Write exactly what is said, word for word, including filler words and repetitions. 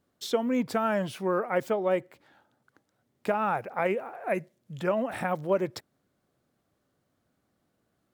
So many times where I felt like, God, I I don't have what it takes